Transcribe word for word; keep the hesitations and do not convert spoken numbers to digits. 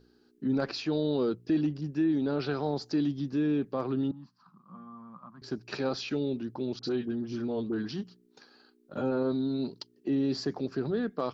une action euh, téléguidée, une ingérence téléguidée par le ministre euh, avec cette création du Conseil des musulmans de Belgique. Euh, et c'est confirmé par